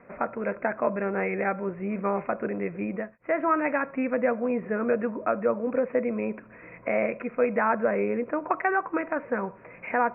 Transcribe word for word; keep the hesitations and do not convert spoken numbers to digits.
a fatura que está cobrando a ele é abusiva, uma fatura indevida, seja uma negativa de algum exame ou de, de algum procedimento é, que foi dado a ele. Então, qualquer documentação relativa